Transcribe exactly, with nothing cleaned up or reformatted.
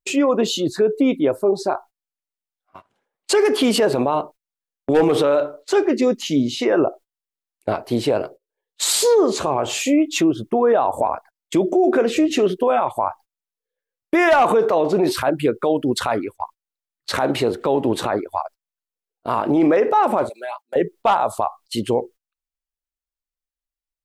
虚有的洗车地点分散啊，这个体现什么？我们说这个就体现了啊，体现了市场需求是多样化的，就顾客的需求是多样化的，必然会导致你产品高度差异化，产品是高度差异化的啊，你没办法怎么样？没办法集中。